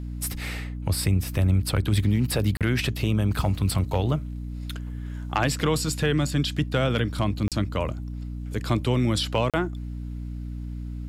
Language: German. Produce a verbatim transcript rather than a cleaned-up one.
Was sind denn im zwanzig neunzehn die grössten Themen im Kanton Sankt Gallen? Ein grosses Thema sind Spitäler im Kanton Sankt Gallen. Der Kanton muss sparen.